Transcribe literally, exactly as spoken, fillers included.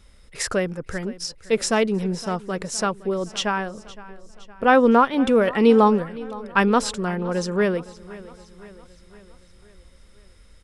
exclaimed the prince, exciting himself like a self-willed child. "But I will not endure it any longer. I must learn what is really